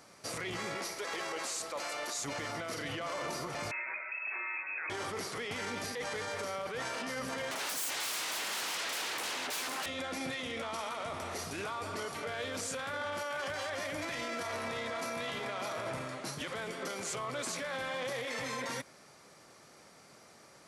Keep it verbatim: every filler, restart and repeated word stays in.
Vrienden in mijn stad zoek ik naar jou. Je verdwijnt, ik weet dat ik je vind. Nina, Nina, laat me bij je zijn. Nina, Nina, Nina, je bent mijn zonneschijn.